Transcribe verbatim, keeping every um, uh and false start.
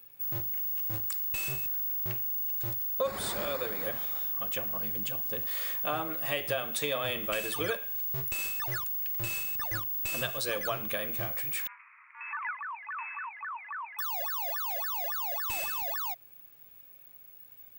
Oops, uh, there we go. I jumped, I even jumped in. Um, had um, T I Invaders with it. And that was our one game cartridge.